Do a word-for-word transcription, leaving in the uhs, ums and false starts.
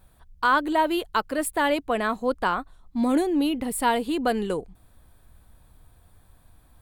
आग लावी आक्रस्ताळेपणा होता, म्हणून मी ढसाळही बनलो.